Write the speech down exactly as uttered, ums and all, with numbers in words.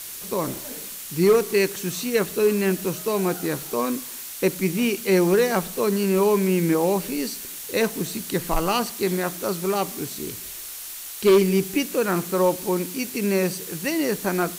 αυτόν, διότι εξουσία αυτό είναι εν το στόματι αυτόν, επειδή εουρέ αυτόν είναι όμοιοι με όφης, έχουσι κεφαλάς και με αυτάς βλάπτουσι. Και οι λοιποί των ανθρώπων ήτινες δεν εθανα,